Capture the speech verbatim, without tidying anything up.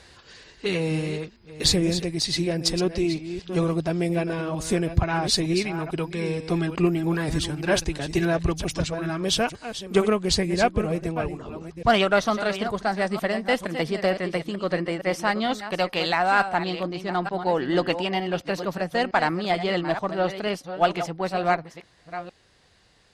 Eh, es evidente que si sigue Ancelotti, yo creo que también gana opciones para seguir y no creo que tome el club ninguna decisión drástica. Tiene la propuesta sobre la mesa, yo creo que seguirá, pero ahí tengo alguna duda. Bueno, yo creo que son tres circunstancias diferentes, treinta y siete, treinta y cinco, treinta y tres años. Creo que la edad también condiciona un poco lo que tienen los tres que ofrecer. Para mí ayer el mejor de los tres, o al que se puede salvar